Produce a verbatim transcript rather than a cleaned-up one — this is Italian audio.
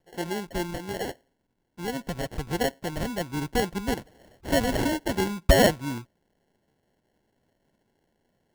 comunque in maniera niente verso diretta, ma anda addirittura in più. Sono scelta dei impegni.